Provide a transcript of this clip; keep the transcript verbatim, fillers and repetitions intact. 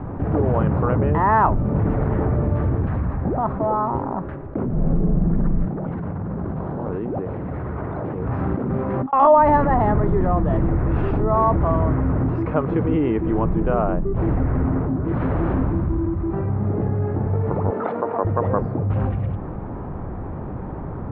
Join premise. Ow! Haha! What are these things? Oh, I have a hammer, you know that. Draw bone. Just come to me if you want to die.